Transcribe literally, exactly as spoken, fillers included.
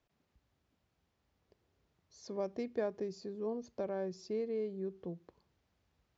сваты пятый сезон вторая серия ютуб